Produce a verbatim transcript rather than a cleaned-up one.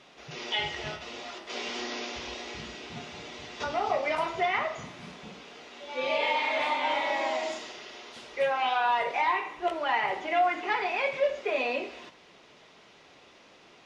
Hello, are we all set? Yes. Good, excellent. You know, it's kind of interesting.